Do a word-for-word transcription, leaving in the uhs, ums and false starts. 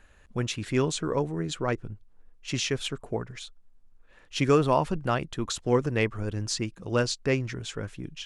When she feels her ovaries ripen, she shifts her quarters. She goes off at night to explore the neighborhood and seek a less dangerous refuge.